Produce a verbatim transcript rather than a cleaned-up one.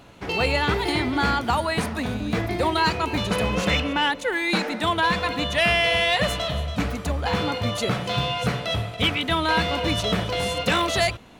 The way I am, I'll always be. If you don't like my peaches, don't shake my tree. If you don't like my peaches, if you don't like my peaches, if you don't like my peaches, don't shake.